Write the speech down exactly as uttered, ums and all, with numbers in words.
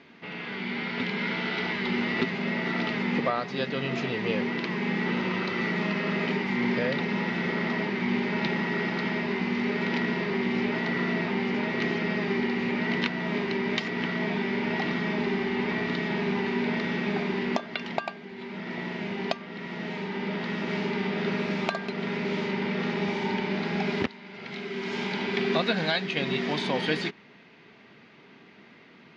就把它直接丢进去里面 ，OK。然后这很安全，你我手随时。